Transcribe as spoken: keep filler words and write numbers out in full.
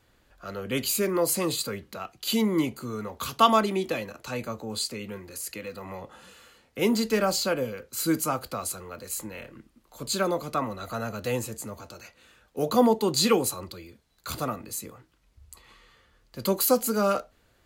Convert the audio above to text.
あの、歴戦の戦士といった筋肉の塊みたいな体格をしているんですけれども、演じてらっしゃるスーツアクターさんがですね、こちらの方もなかなか伝説の方で、岡本二郎さんという方なんですよ。で、特撮が